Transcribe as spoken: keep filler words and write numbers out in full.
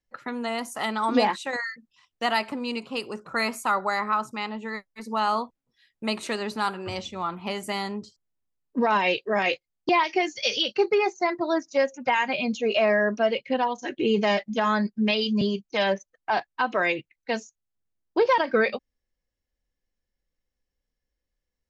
from this, and I'll make yeah. sure that I communicate with Chris, our warehouse manager, as well. Make sure there's not an issue on his end. Right, right. Yeah, because it, it could be as simple as just a data entry error, but it could also be that John may need just a, a break, because we got a group.